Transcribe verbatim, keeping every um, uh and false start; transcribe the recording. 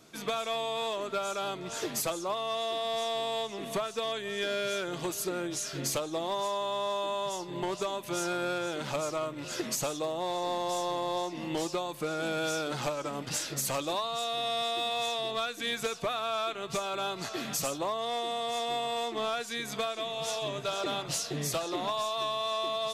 برادرم سلام فدای حسین، سلام مدافع حرم، سلام مدافع حرم، سلام عزیز پرپرم، سلام عزیز برادرم، سلام